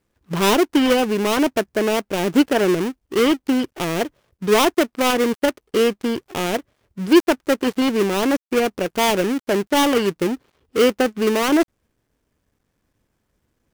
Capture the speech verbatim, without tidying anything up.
भारतीय विमानपत्तन प्राधिकरणम् A T R द्वाचत्वारिंशत् A T R द्विसप्ततिः विमानस्य प्रकारं सञ्चालयितुम् एतत् विमान